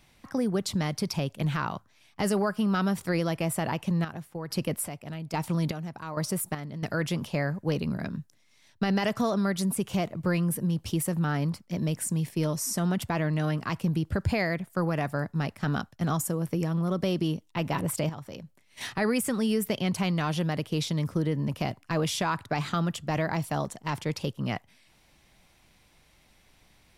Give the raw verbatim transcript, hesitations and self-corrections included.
exactly which med to take and how. As a working mom of three, like I said, I cannot afford to get sick, and I definitely don't have hours to spend in the urgent care waiting room. My medical emergency kit brings me peace of mind. It makes me feel so much better knowing I can be prepared for whatever might come up. And also with a young little baby, I got to stay healthy. I recently used the anti-nausea medication included in the kit. I was shocked by how much better I felt after taking it.